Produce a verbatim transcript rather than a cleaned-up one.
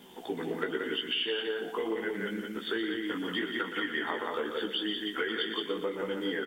حكومة المراكش الشام مكونة من السيد المدير التنفيذي حافظ السبسي رئيس الكتل البرلمانية